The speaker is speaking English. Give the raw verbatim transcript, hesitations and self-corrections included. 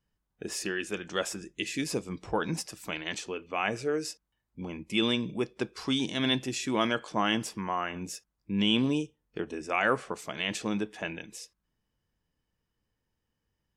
This series that addresses issues of importance to financial advisors when dealing with the preeminent issue on their clients' minds, namely their desire for financial independence.